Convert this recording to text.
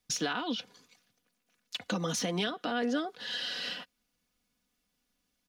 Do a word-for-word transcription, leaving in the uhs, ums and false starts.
large, comme enseignant, par exemple.